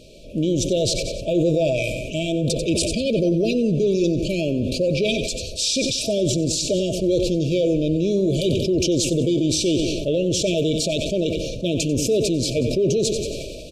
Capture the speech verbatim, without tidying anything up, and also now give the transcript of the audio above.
news desk over there, and it's part of a one billion pound project, six thousand staff working here in a new headquarters for the B B C alongside its iconic nineteen thirties headquarters.